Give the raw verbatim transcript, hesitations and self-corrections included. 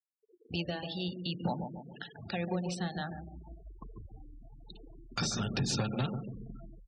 bidhaa hii ipo. Karibuni sana. Asante sana.